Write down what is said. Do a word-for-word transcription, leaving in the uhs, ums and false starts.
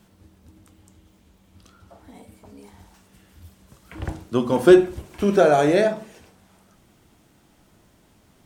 Ouais, c'est bien. Donc en fait, tout à l'arrière,